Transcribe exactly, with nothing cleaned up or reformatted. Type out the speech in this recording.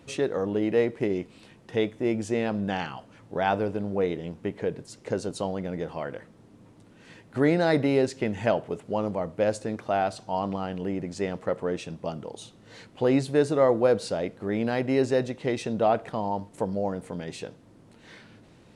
or lead A P, take the exam now rather than waiting because it's, because it's only going to get harder. Green Ideas can help with one of our best-in-class online lead exam preparation bundles. Please visit our website, green ideas education dot com, for more information.